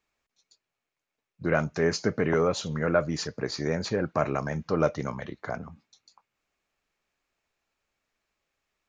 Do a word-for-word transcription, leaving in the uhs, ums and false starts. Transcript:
Durante este período asumió la vicepresidencia del Parlamento Latinoamericano.